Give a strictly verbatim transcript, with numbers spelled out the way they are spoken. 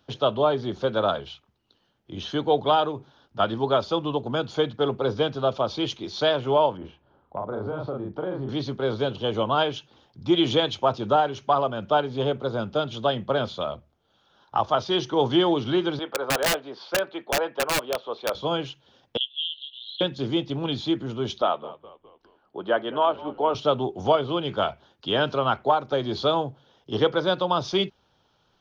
estaduais e federais. Isso ficou claro na divulgação do documento feito pelo presidente da FACISC, Sérgio Alves, com a presença de treze vice-presidentes regionais, dirigentes partidários, parlamentares e representantes da imprensa. A FACISC ouviu os líderes empresariais de cento e quarenta e nove associações em duzentos e vinte municípios do estado. O diagnóstico consta do Voz Única, que entra na quarta edição e representa uma síntese